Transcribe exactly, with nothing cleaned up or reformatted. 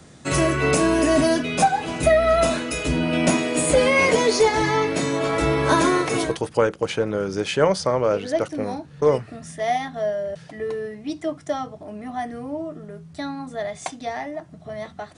On se retrouve pour les prochaines échéances, hein, bah, j'espère qu'on... Oh. Les concerts, euh, le huit octobre au Murano, le quinze à la Cigale, en première partie.